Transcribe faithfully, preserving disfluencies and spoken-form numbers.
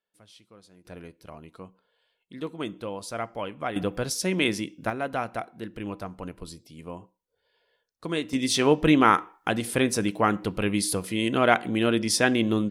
fascicolo sanitario elettronico. Il documento sarà poi valido per sei mesi dalla data del primo tampone positivo. Come ti dicevo prima, a differenza di quanto previsto finora, i minori di sei anni non